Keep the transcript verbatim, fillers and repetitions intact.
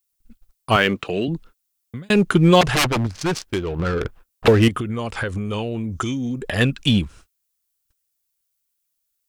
I am told, man could not have existed on Earth, or he could not have known good and evil.